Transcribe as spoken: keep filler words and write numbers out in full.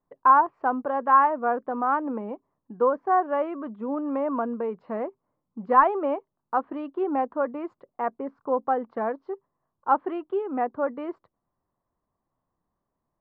आ संप्रदाय वर्तमानमे दोसर रवि जूनमे मनबै छै, जाहिमे अफ्रीकी मेथोडिस्ट एपिस्कोपल चर्च, अफ्रीकी मेथोडिस्ट